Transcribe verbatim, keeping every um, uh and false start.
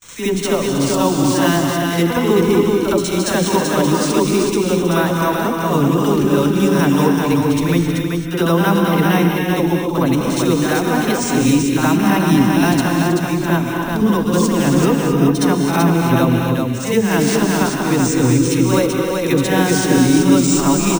Phiên chợ vùng sâu vùng xa đến các đô thị, thậm chí trà trộn vào những siêu thị, trung tâm thương mại cao cấp ở những đô thị lớn như Hà Nội, Thành phố Hồ Chí Minh. Từ đầu năm đến nay, Tổng cục Quản lý thị trường đã phát hiện xử lý tám mươi hai nghìn ba trăm vụ vi phạm, thu nộp ngân sách nhà nước bốn trăm ba mươi tỷ đồng. Riêng hàng xâm phạm quyền sở hữu trí tuệ, kiểm tra xử lý hơn sáu nghìn